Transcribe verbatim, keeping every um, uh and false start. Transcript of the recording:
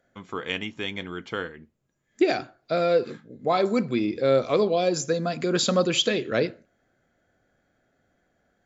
for anything in return. Yeah. Uh, why would we? Uh, otherwise, they might go to some other state, right?